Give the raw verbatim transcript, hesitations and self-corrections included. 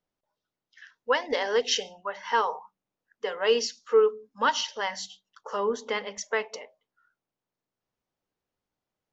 When the election was held, the race proved much less close than expected.